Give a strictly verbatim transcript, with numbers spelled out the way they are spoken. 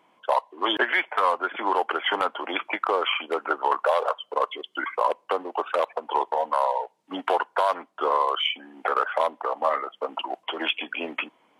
Există, desigur, o presiune turistică și de dezvoltare asupra acestui sat, pentru că se află într-o zonă importantă și interesantă, mai ales pentru turiștii din